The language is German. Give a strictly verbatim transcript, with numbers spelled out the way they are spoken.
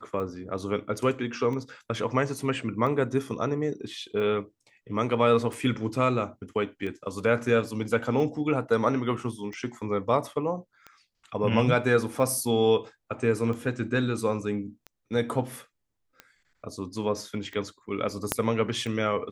quasi. Also wenn als Whitebeard gestorben ist, was ich auch meinte zum Beispiel mit Manga, Diff und Anime, ich, äh, im Manga war ja das auch viel brutaler mit Whitebeard. Also der hatte ja so mit dieser Kanonenkugel, hat der im Anime, glaube ich, schon so ein Stück von seinem Bart verloren. Aber im Manga Mhm. hat der ja so fast so, hat der ja so eine fette Delle so an seinem, ne, Kopf. Also sowas finde ich ganz cool. Also dass der Manga ein bisschen mehr